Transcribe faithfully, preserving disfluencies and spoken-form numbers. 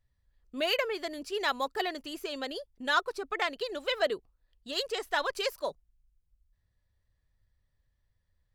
మేడ మీద నుంచి నా మొక్కలను తీసేయమని నాకు చెప్పడానికి నువ్వెవరు? ఏం చేస్తావో చేసుకో.